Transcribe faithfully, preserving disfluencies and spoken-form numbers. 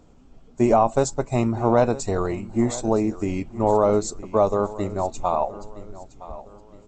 The office became hereditary, usually the Noro's brother female child.